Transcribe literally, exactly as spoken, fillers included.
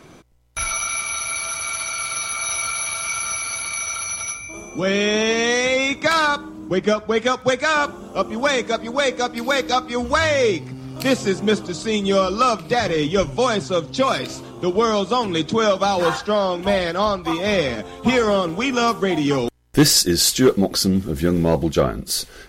Wake up! Wake up, wake up, wake up! Up you wake, up you wake, up you wake, up you wake! This is Mister Senior Love Daddy, your voice of choice. The world's only twelve-hour strong man on the air. Here on We Love Radio. This is Stuart Moxham of Young Marble Giants,